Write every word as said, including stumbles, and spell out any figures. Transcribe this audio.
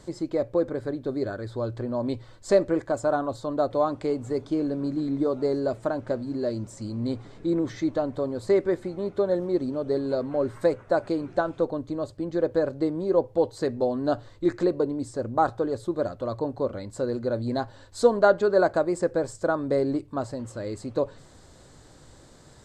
che ha poi preferito virare su altri nomi. Sempre il Casarano ha sondato anche Ezequiel Miliglio del Francavilla Insigni. In uscita Antonio Sepe, finito nel mirino del Molfetta, che intanto continua a spingere per Demiro Pozzebon. Il club di mister Bartoli ha superato la concorrenza del Gravina. Sondaggio della Cavese per Strambelli, ma senza esito.